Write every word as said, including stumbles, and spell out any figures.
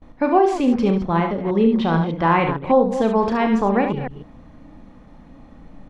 Her voice seemed to imply that William John had died of cold several times already.